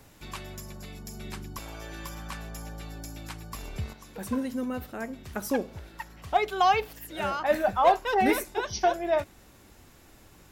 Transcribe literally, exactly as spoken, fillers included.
Was muss ich nochmal fragen? Ach so. Heute läuft's ja. Also Outtakes schon wieder...